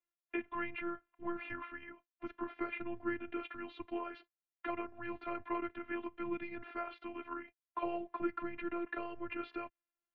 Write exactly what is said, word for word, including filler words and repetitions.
At Grainger, we're here for you with professional-grade industrial supplies. Count on real-time product availability and fast delivery. Call, click Grainger dot com or just stop